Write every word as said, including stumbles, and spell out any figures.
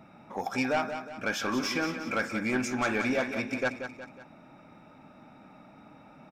Acogida, Resolution recibió en su mayoría críticas